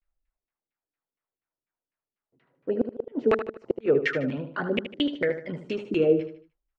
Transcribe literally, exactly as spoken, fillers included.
We hope you enjoyed this video training on the indicators in C C A